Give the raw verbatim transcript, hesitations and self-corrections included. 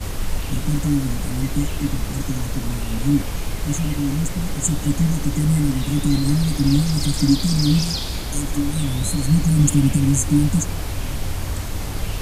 La parte del departamento y por parte de la Comunidad. Eso lo que demuestra ese objetivo que tiene el contrato de manera de comunidad de facilitar la vida al ciudadano. Nosotros no queremos tramitar a los clientes